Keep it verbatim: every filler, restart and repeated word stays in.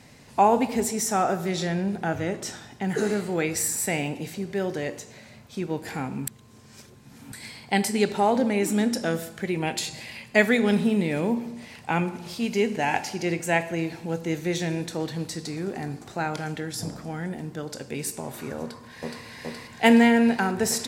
all because he saw a vision of it and heard a voice saying, if you build it, he will come. And to the appalled amazement of pretty much everyone he knew, um, he did that. He did exactly what the vision told him to do and plowed under some corn and built a baseball field. And then um, the